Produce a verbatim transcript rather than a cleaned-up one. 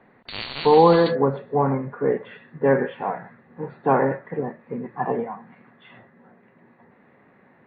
Boyd was born in Crich, Derbyshire, and started collecting at a young age.